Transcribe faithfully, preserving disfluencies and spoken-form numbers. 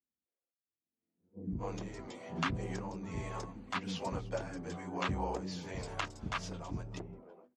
You don't need me, and you don't need him. You just want a bag, baby, why you always fiending? Said I'm a demon.